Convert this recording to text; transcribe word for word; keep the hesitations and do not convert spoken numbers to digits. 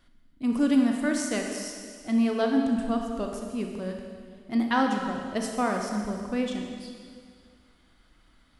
including the first six and the eleventh and twelfth books of Euclid, and algebra as far as simple equations.